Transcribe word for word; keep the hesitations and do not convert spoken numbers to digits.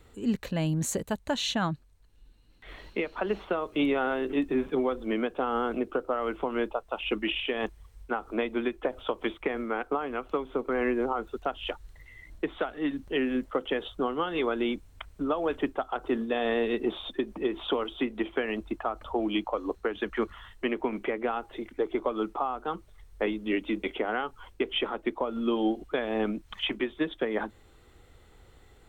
il-claims tat-taxxa. Hija bħalissa hija huwa żmien meta nippreparaw il-formuli tat-taxxa biex ngħidu li t-tax office kemm lajna flow so rridu nħallsu taxxa. Issa il-proċess normali huwa li l-ewwel tittaqgħat is-sorsi differenti ta' dħul li jkollok. Pereżempju min ikun impjegat jekk ikollu l-paga jrid jiddikjara, jekk xi ħadd ikollu xi business fejn